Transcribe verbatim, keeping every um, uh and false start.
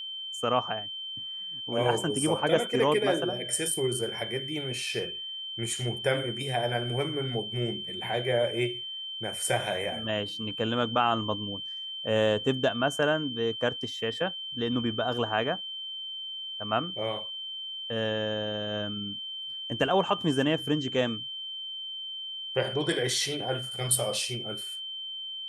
الصراحه يعني. اه والاحسن تجيبوا بالظبط، حاجه انا كده استيراد كده مثلا. الاكسسوارز الحاجات دي مش مش مهتم بيها، انا المهم المضمون الحاجه ايه نفسها يعني. ماشي، نكلمك بقى عن المضمون. آه تبدا مثلا بكارت الشاشه لانه بيبقى اغلى حاجه. تمام. اه آه انت الاول حاط ميزانيه في رينج كام؟ في حدود ال عشرين ألف خمسة وعشرين ألف.